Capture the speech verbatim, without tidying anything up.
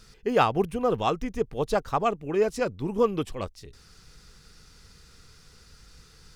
এই আবর্জনার বালতিতে পচা খাবার পড়ে আছে আর দুর্গন্ধ ছড়াচ্ছে।